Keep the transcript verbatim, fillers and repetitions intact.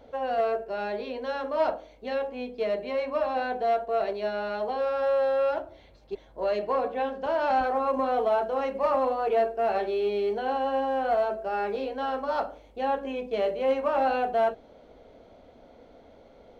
Калина я ты тебе вода поняла. Ой, будь же здоров, молодой Боря, Калина, Калина я ты тебе вода.